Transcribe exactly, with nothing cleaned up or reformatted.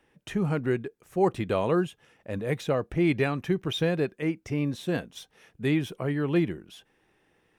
two hundred forty dollars, and X R P down two percent at eighteen cents. These are your leaders.